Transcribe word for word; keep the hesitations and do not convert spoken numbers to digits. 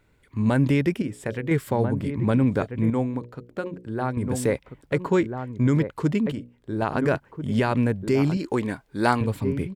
ꯃꯟꯗꯦꯗꯒꯤ ꯁꯦꯇꯔꯗꯦ ꯐꯥꯎꯕꯒꯤ ꯃꯅꯨꯡꯗ ꯅꯣꯡꯃꯈꯛꯇꯪ ꯂꯥꯡꯉꯤꯕꯁꯦ ꯑꯩꯈꯣꯏ ꯅꯨꯃꯤꯠ ꯈꯨꯗꯤꯡꯒꯤ ꯂꯥꯛꯑꯒ ꯌꯥꯝꯅ ꯗꯦꯂꯤ ꯑꯣꯏꯅ ꯂꯥꯡꯕ ꯐꯪꯗꯦ꯫